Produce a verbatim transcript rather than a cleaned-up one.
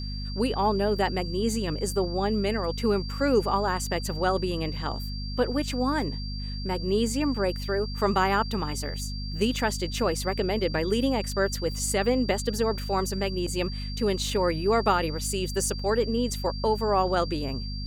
We all know that magnesium is the one mineral to improve all aspects of well-being and health. But which one? Magnesium Breakthrough from Bioptimizers, the trusted choice recommended by leading experts with seven best-absorbed forms of magnesium to ensure your body receives the support it needs for overall well-being.